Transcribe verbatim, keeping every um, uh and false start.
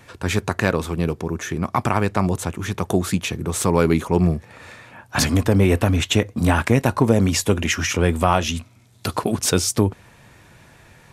Takže také rozhodně doporučuji. No a právě tam odsaď už je to kousíček do Solojevých lomů. A řekněte mi, je tam ještě nějaké takové místo, když už člověk váží takovou cestu?